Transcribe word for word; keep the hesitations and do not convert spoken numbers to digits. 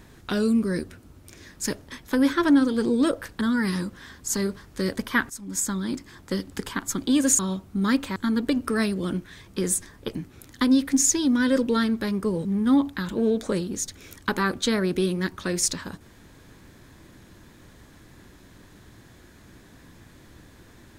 own group. So if we have another little look at our O, so the, the cats on the side, the, the cats on either side are my cat, and the big grey one is it. And you can see my little blind Bengal not at all pleased about Jerry being that close to her.